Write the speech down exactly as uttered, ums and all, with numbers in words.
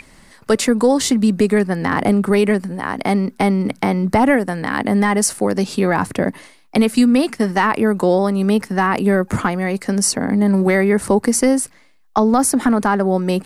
But your goal should be bigger than that and greater than that and and and better than that. And that is for the hereafter. And if you make that your goal and you make that your primary concern and where your focus is, Allah subhanahu wa ta'ala will make